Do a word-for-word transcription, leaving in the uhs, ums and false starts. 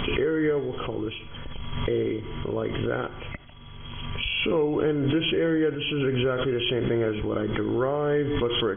area. We'll call this A like that. So in this area, this is exactly the same thing as what I derived, but for